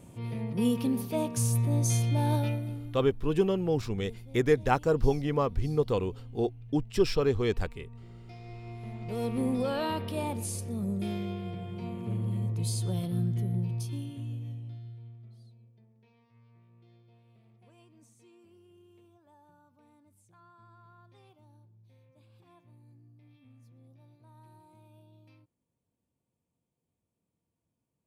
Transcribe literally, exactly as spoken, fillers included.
তবে প্রজনন মৌসুমে এদের ডাকার ভঙ্গিমা ভিন্নতর ও উচ্চস্বরে হয়ে থাকে।